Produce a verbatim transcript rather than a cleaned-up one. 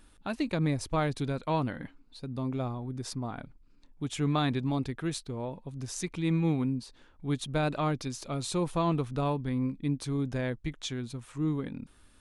"I think I may aspire to that honor," said Danglars with a smile, which reminded Monte Cristo of the sickly moons which bad artists are so fond of daubing into their pictures of ruin.